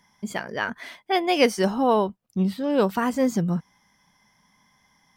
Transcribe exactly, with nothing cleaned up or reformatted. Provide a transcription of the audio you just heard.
想这样。但那个时候你说有发生什么